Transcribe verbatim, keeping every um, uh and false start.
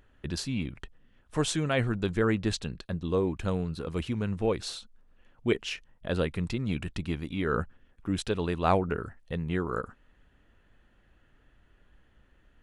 deceived, for soon I heard the very distant and low tones of a human voice, which, as I continued to give ear, grew steadily louder and nearer.